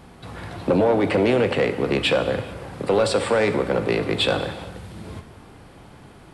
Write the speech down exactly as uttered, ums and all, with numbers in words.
The more we communicate with each other, the less afraid we're going to be of each other.